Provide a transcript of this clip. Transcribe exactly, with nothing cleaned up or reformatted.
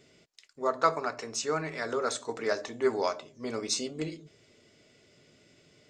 Guardò con attenzione e allora scoprì altri due vuoti, meno visibili,